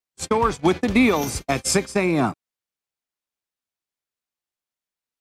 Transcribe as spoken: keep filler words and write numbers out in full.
Stores with the deals at six a m